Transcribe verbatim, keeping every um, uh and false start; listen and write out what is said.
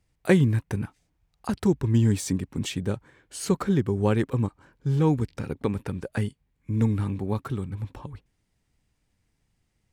ꯑꯩ ꯅꯠꯇꯅ ꯑꯇꯣꯞꯄ ꯃꯤꯑꯣꯏꯁꯤꯡꯒꯤ ꯄꯨꯟꯁꯤꯗ ꯁꯣꯛꯍꯜꯂꯤꯕ ꯋꯥꯔꯦꯞ ꯑꯃ ꯂꯧꯕ ꯇꯥꯔꯛꯄ ꯃꯇꯝꯗ ꯑꯩ ꯅꯨꯡꯅꯥꯡꯕ ꯋꯥꯈꯜꯂꯣꯟ ꯑꯃ ꯐꯥꯎꯏ꯫